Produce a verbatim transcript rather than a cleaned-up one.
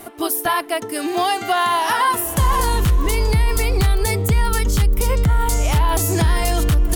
пуста, как и мой бар. Оставь меня, меня на девочек играй. Я знаю, что